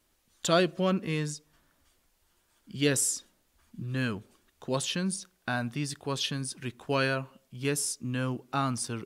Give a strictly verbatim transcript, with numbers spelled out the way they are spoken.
Type one is yes, no questions, and these questions require yes, no answer